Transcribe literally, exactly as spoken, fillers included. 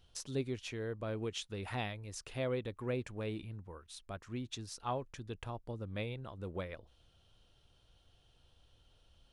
The ligature by which they hang is carried a great way inwards, but reaches out to the top of the mane of the whale.